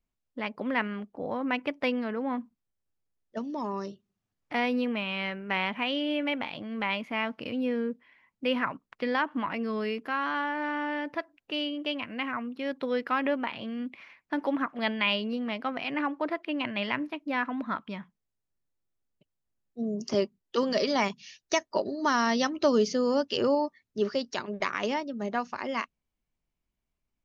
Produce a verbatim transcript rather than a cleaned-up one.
Là cũng làm của marketing rồi, đúng hông? Đúng rồi. Ê, nhưng mà bà thấy mấy bạn bà sao? Kiểu như đi học trên lớp mọi người có thích cái cái ngành đó hông? Chứ tôi có đứa bạn nó cũng học ngành này nhưng mà có vẻ nó không có thích cái ngành này lắm, chắc do không hợp nhỉ? Ừ, thì tôi nghĩ là chắc cũng mà giống tôi hồi xưa á, kiểu nhiều khi chọn đại á nhưng mà đâu phải là